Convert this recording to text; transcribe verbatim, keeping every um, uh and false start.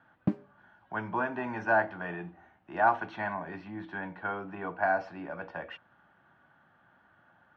When blending is activated, the alpha channel is used to encode the opacity of a texture.